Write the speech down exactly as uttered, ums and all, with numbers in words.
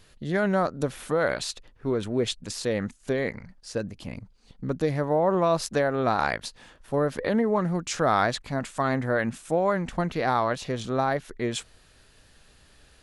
"You're not the first who has wished the same thing," said the king, "but they have all lost their lives, for if anyone who tries can't find her in four and twenty hours, his life is